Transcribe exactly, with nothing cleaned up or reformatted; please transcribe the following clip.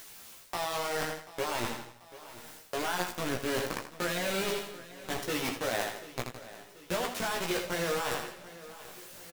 are life. The last one is this. Pray until you pray. Don't try to get prayer right.